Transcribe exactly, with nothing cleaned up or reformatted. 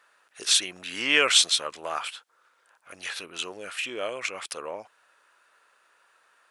It seemed years since I'd laughed, and yet it was only a few hours after all.